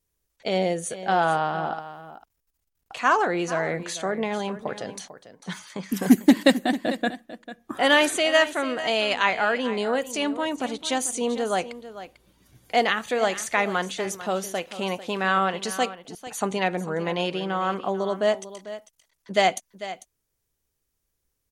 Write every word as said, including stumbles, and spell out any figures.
is uh, calories are extraordinarily important. And I say that from a I already knew it standpoint, but it just seemed to like, and after like Sky Munch's post like kind of came out, and it just like something I've been ruminating on a little bit, that that